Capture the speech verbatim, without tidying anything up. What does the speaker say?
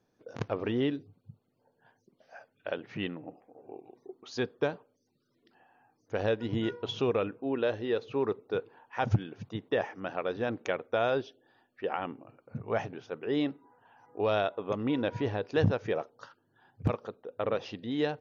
أبريل ألفين وستة. فهذه الصورة الأولى هي صورة حفل افتتاح مهرجان كارتاج في عام واحد وسبعين، وضمينا فيها ثلاثة فرق: فرقة الراشدية،